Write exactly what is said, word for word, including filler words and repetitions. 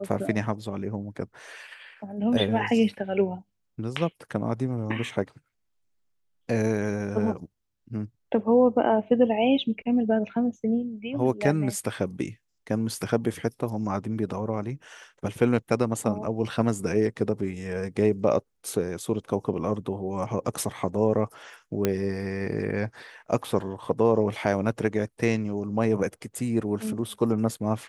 فعارفين أصلا يحافظوا عليهم وكده. ما عندهمش بقى آه حاجة يشتغلوها. بالظبط، كانوا قاعدين ما بيعملوش حاجة. طب هو آه م. طب هو بقى فضل عايش مكمل بعد الخمس سنين دي هو ولا كان مات؟ مستخبي، كان مستخبي في حتة هم قاعدين بيدوروا عليه. فالفيلم ابتدى مثلا اه. أول خمس دقايق كده بي- جايب بقى ص- صورة كوكب الأرض، وهو ح- أكثر حضارة وأكثر خضارة، والحيوانات رجعت تاني، والمية بقت كتير، والفلوس مم. كل الناس معاها